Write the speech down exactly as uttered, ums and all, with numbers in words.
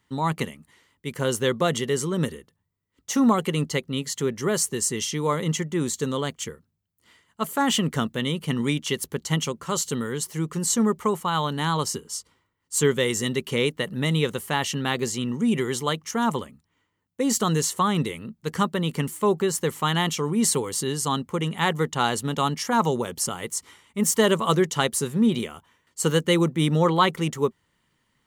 marketing because their budget is limited. Two marketing techniques to address this issue are introduced in the lecture. A fashion company can reach its potential customers through consumer profile analysis. Surveys indicate that many of the fashion magazine readers like traveling. Based on this finding, the company can focus their financial resources on putting advertisement on travel websites instead of other types of media, so that they would be more likely to